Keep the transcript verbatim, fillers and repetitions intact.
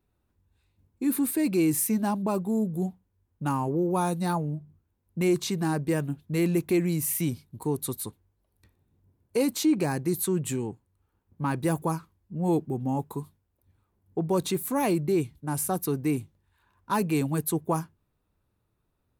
Ifufe ga-esi na mgbago ugwu na ọwụwa anyanwụ n'echi na-abịanụ n'elekere isii nke ụtụtụ. Echi ga-adịtụ jụụ ma bịakwa nwee okpomọkụ. Ụbọchị Fraịde na Satọde a ga-enwetụkwa